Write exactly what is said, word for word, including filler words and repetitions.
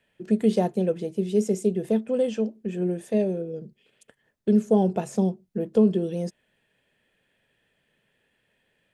Depuis que j'ai atteint l'objectif, j'ai cessé de faire tous les jours. Je le fais, heu, une fois en passant le temps de réins